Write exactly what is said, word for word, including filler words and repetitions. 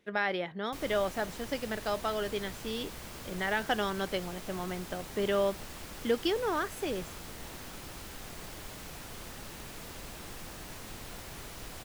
varias, ¿no? Pero, o sea, yo sé que Mercado Pago lo tiene así. En naranja no, no tengo en este momento. Pero lo que uno hace es